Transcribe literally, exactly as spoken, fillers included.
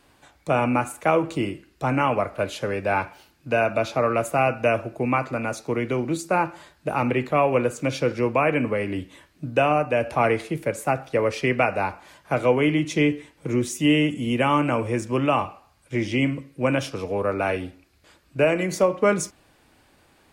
په مسکو کې پناه ورکړل شوې ده د بشار الاسد د حکومت له نسکورېدو وروسته د امریکا ولسمشر جو بایدن ویلي دا د تاریخي فرصت یو شیبه ده. هغه ویلي چې روسیې، ایران او حزب الله رژیم ونه شو ژغورلای. د نیو ساوث ویلز